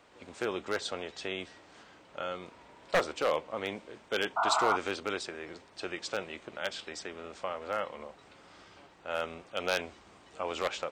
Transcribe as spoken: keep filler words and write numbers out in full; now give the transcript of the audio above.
You can feel the grit on your teeth. Um, does the job, I mean, but it destroyed the visibility to the extent that you couldn't actually see whether the fire was out or not. Um, and then I was rushed up